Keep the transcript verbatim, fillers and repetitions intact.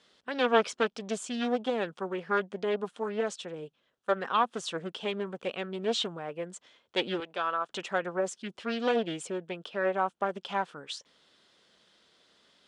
I never expected to see you again, for we heard the day before yesterday from the officer who came in with the ammunition wagons that you had gone off to try to rescue three ladies who had been carried off by the Kaffirs.